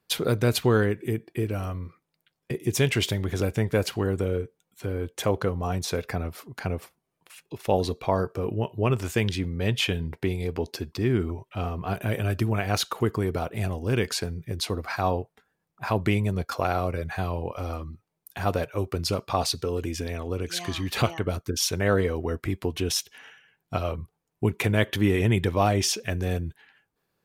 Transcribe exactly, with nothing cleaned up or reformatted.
that's where it, it, it, um, it's interesting because I think that's where the, the telco mindset kind of, kind of falls apart. But one, one of the things you mentioned being able to do, um, I, I, and I do want to ask quickly about analytics and, and sort of how, how being in the cloud and how, um, how that opens up possibilities in analytics. Yeah, Cause you talked yeah. about this scenario where people just, um, would connect via any device and then